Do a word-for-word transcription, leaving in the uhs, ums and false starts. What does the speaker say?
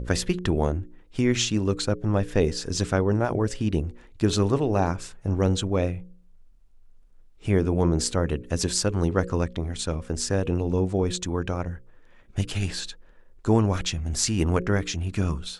If I speak to one, he or she looks up in my face as if I were not worth heeding, gives a little laugh, and runs away." Here the woman started, as if suddenly recollecting herself, and said in a low voice to her daughter, "Make haste. Go and watch him and see in what direction he goes."